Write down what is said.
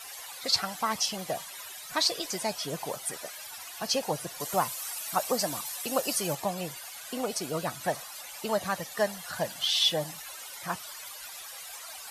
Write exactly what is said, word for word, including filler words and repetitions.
是常发青的，它是一直在结果子的，而结果子不断。啊，为什么？因为一直有供应，因为一直有养分，因为它的根很深，它